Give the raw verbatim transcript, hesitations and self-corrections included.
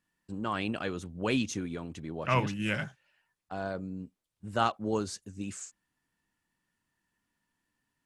nine, I was way too young to be watching oh, it. Oh, yeah. Um, that was the... F-